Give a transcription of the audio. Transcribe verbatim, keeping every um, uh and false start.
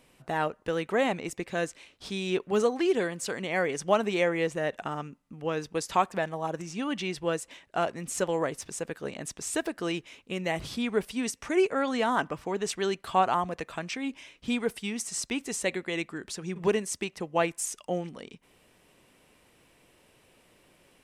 about Billy Graham is because he was a leader in certain areas. One of the areas that um, was was talked about in a lot of these eulogies was uh, in civil rights specifically, and specifically in that he refused pretty early on, before this really caught on with the country, he refused to speak to segregated groups. So he wouldn't speak to whites only.